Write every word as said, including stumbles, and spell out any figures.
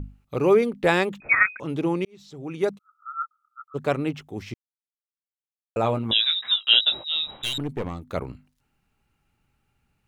روئنگ ٹینک چھُ أنٛدروٗنی سہوٗلِیت فراہم کرنٕچ کوٗشش کران، چلاوَن وٲلِس چھُ سامنہٕ پٮ۪وان کرُن۔